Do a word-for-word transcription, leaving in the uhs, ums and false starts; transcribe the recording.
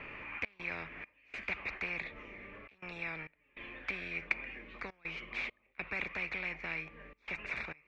deo, depdir, eingion, deg, goech, aberdaugleddau, lletchwith.